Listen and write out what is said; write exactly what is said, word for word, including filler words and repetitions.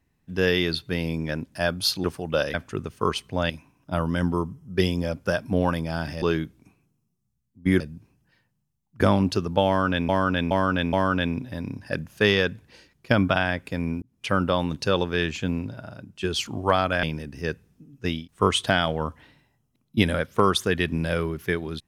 day as being an absolutely beautiful day after the first plane. I remember being up that morning. I had Luke, beautiful, gone to the barn and barn and barn and barn and, and had fed, come back and turned on the television, uh, just right out. It hit the first tower. You know, at first they didn't know if it was